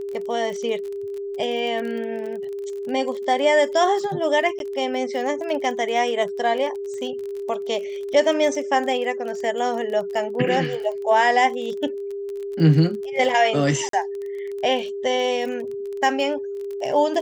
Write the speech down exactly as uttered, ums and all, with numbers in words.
¿qué puedo decir? Em, Me gustaría, de todos esos lugares que, que mencionaste, me encantaría ir a Australia, sí, porque yo también soy fan de ir a conocer los, los canguros y los koalas y, Ujú. y de la Ay, aventura. Este, también eh, un